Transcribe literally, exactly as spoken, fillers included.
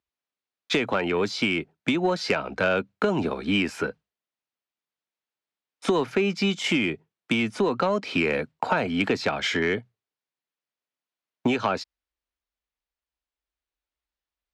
这款游戏比我想的更有意思。坐飞机去比坐高铁快一个小时。你好。